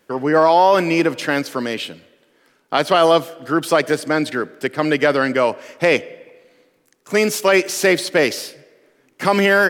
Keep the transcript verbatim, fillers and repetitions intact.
We are all in need of transformation. That's why I love groups like this men's group to come together and go, hey, clean slate, safe space. Come here,